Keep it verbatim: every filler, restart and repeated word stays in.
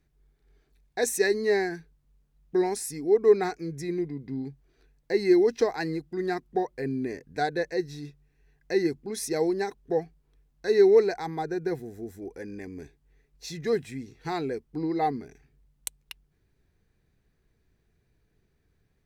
Esiae nye kplɔ̃ si woɖona ŋdi nuɖuɖu eye wotsɔ anyikplu nyakpɔ ene da ɖe edzi eye kplu siawo nyakpɔ eye wole amadede vovovo ene me. Tsi dzodzoe hã le kplu la me.